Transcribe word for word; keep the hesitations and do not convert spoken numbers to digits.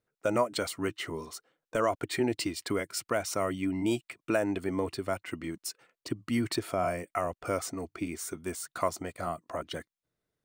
They're not just rituals, they're opportunities to express our unique blend of emotive attributes to beautify our personal piece of this cosmic art project.